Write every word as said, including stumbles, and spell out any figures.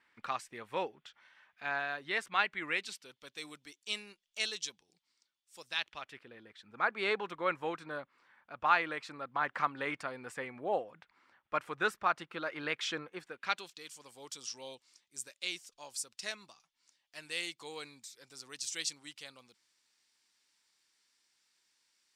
cast their vote, uh, yes, might be registered, but they would be ineligible for that particular election. They might be able to go and vote in a, a by-election that might come later in the same ward, but for this particular election, if the cutoff date for the voters' roll is the eighth of September, and they go and, and there's a registration weekend on the